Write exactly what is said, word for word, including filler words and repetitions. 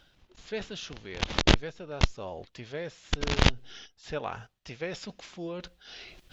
se tivesse a chover, tivesse a dar sol, tivesse, sei lá, tivesse o que for,